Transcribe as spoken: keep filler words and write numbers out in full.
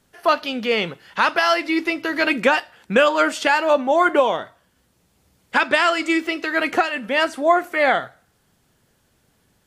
fucking game? How badly do you think they're gonna gut Middle-earth Shadow of Mordor? How badly do you think they're gonna cut Advanced Warfare?